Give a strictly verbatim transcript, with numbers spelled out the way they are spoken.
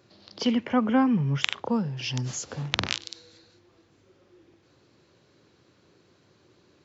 телепрограмма мужское женское